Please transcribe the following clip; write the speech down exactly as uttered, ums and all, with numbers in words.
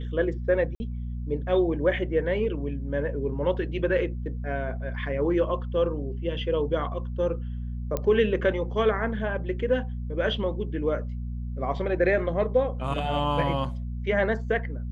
خلال السنه دي من اول واحد يناير والمناطق دي بدات تبقى حيويه اكتر وفيها شراء وبيع اكتر، فكل اللي كان يقال عنها قبل كده ما بقاش موجود دلوقتي. العاصمه الاداريه النهارده آه. بقت فيها ناس ساكنه،